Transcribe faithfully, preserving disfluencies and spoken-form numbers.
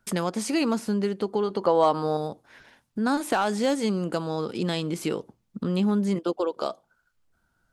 ですね。私が今住んでるところとかはもう、なんせアジア人がもういないんですよ。日本人どころか。